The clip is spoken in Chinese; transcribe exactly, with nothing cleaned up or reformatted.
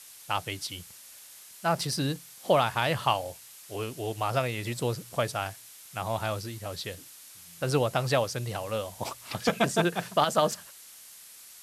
搭飞机。那其实后来还好，我我马上也去做快筛，然后还有是一条线，但是我当下我身体好热哦，就是发烧